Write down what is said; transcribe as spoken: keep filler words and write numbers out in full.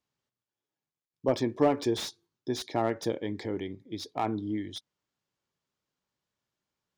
But in practice, this character encoding is unused.